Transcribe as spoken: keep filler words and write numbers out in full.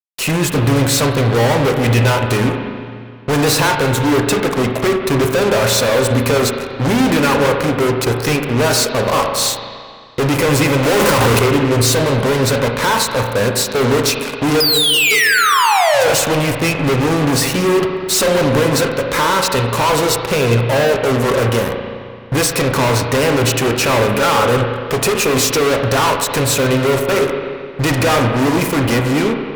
accused of doing something wrong that we did not do. When this happens, we are typically quick to defend ourselves because we do not want people to think less of us. It becomes even more complicated when someone brings up a past offense for which we have... Just when you think the wound is healed, someone brings up the past and causes pain all over again. This can cause damage to a child of God and potentially stir up doubts concerning your faith. Did God really forgive you?